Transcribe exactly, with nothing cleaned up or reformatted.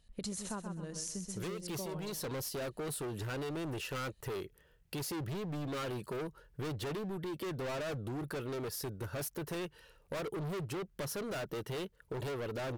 वे किसी भी समस्या को सुलझाने में निष्णात थे। किसी भी बीमारी को वे जड़ी बूटी के द्वारा दूर करने में सिद्धहस्त थे और उन्हें जो पसंद आते थे उन्हें वरदान